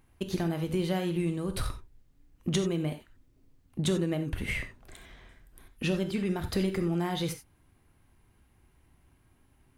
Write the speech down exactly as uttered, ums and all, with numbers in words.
et qu'il en avait déjà élu une autre. Joe m'aimait. Joe ne m'aime plus. J'aurais dû lui marteler que mon âge est